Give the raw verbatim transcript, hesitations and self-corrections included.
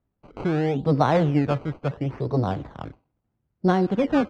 zu beweisen, dass ich das nicht so gemeint habe. Mein dritter